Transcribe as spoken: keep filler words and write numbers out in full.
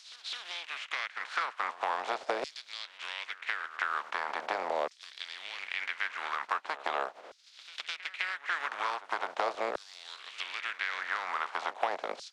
Walter Scott himself informs us that he did not draw the character of Dandy Dinmont in any one individual in particular, but that the character would well fit a dozen or more of the Litterdale yeomen of his acquaintance.